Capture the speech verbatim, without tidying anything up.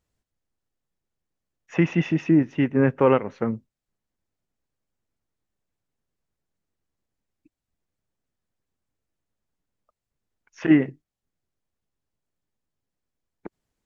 Sí, sí, sí, sí, sí, tienes toda la razón. Sí,